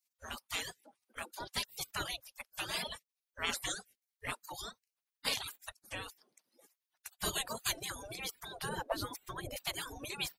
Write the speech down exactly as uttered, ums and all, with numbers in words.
l'hôtel, le contexte historique et culturel, le jeu, le courant et la structure. Victor Hugo est né en mille huit cent deux à Besançon et décédé en mille huit